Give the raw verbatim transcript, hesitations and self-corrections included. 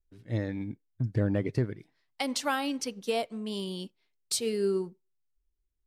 in their negativity. And trying to get me to